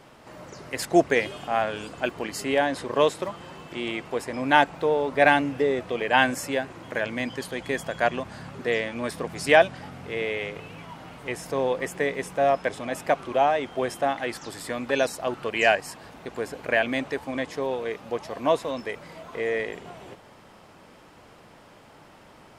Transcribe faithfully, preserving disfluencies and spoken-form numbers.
escupe al, al policía en su rostro y pues en un acto grande de tolerancia, realmente esto hay que destacarlo, de nuestro oficial, eh, esto, este, esta persona es capturada y puesta a disposición de las autoridades, que pues realmente fue un hecho eh, bochornoso donde eh,